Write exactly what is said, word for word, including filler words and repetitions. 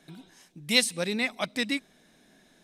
देशभरि नै अत्यधिक